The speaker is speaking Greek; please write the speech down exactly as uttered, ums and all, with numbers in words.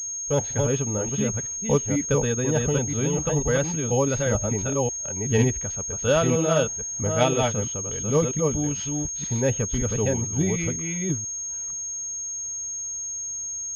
Πρέπει να ξεκαθαρίσω την άποψη ότι τα τριάντα εννιά χρόνια της ζωής μου τα έχω περάσει όλα στα Αθήνα. Γεννήθηκα στα Πετράλωνα, μεγάλωσα στους Αμπελόκηπους, συνέχεια πήγα στο Βουδί.